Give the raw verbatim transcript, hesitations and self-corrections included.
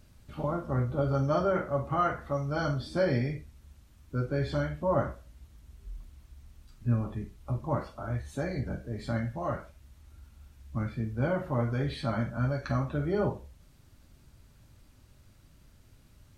However, does another apart from them say that they shine forth? Devotee: of course, I say that they shine forth. Maharishi: therefore they shine on account of you.